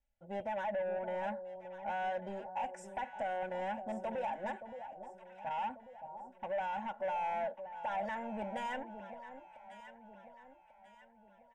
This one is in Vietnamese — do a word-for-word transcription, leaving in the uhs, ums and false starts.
Vì ta nói đồ nè, uh, the X factor nè, nhân tố bí ẩn á, đó, hoặc là hoặc là tài năng Việt Nam,